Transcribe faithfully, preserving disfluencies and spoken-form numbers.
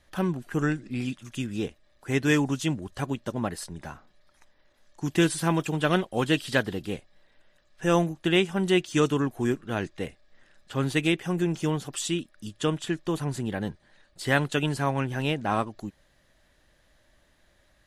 판 목표를 이루기 위해 궤도에 오르지 못하고 있다고 말했습니다. 구테르스 사무총장은 어제 기자들에게 회원국들의 현재 기여도를 고려할 때 전 세계의 평균 기온 섭씨 이 점 칠 도 상승이라는 재앙적인 상황을 향해 나아가고 있다.